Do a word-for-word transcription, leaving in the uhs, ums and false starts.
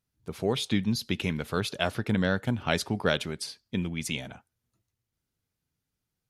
The four students became the first African American high school graduates in Louisiana.